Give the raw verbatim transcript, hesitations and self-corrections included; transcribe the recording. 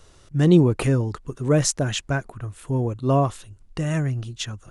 Many were killed, but the rest dashed backward and forward, laughing, daring each other.